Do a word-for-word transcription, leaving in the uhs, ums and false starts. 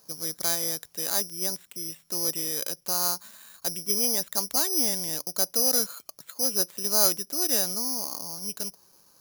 проекты, агентские истории. Это объединение с компаниями, у которых схожая целевая аудитория, но не конкурентная.